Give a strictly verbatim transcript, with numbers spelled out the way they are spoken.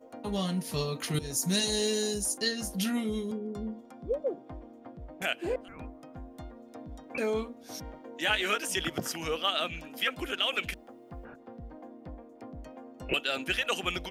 I want for Christmas is Drew. Hallo. Ja, ihr hört es hier, liebe Zuhörer. Ähm, wir haben gute Laune im K Und ähm, wir reden auch über eine gute